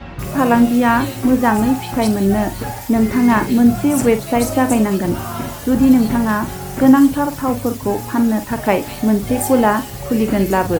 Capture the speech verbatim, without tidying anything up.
फालांगिया मोजाङै फिथाइ मोननो नोंथाङा मोनसे वेबसाइट जागायनांगोन। जुदि नोंथाङा गोनांथार थावफोरखौ फाननो थाखाय मोनसे गला खुलिगोनब्लाबो।